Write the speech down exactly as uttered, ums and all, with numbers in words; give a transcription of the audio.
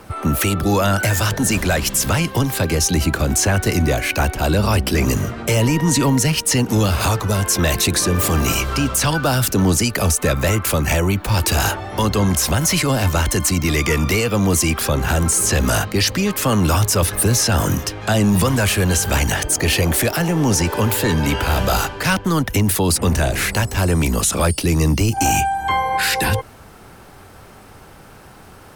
Im Februar erwarten Sie gleich zwei unvergessliche Konzerte in der Stadthalle Reutlingen. Erleben Sie um sechzehn Uhr Hogwarts Magic Symphony, die zauberhafte Musik aus der Welt von Harry Potter. Und um zwanzig Uhr erwartet Sie die legendäre Musik von Hans Zimmer, gespielt von Lords of the Sound. Ein wunderschönes Weihnachtsgeschenk für alle Musik- und Filmliebhaber. Karten und Infos unter stadthalle Bindestrich reutlingen punkt de. Stadt